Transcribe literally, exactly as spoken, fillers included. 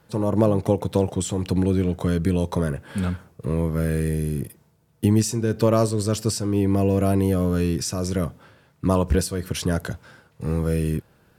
to normalan koliko toliko u svom tom ludilu koje je bilo oko mene. Da. Ove, i mislim da je to razlog zašto sam i malo ranije ovaj, sazreo, malo pre svojih vršnjaka. Ove,